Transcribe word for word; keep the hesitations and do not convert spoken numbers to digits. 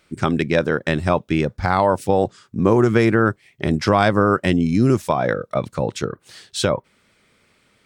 come together and help be a powerful motivator and driver and unifier of culture. So